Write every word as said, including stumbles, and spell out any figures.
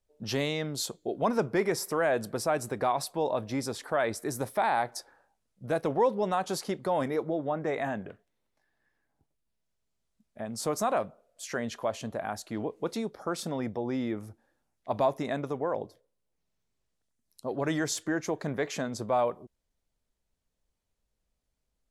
James, one of the biggest threads besides the gospel of Jesus Christ is the fact that the world will not just keep going, it will one day end. And so it's not a strange question to ask you, what, what do you personally believe about the end of the world? What are your spiritual convictions about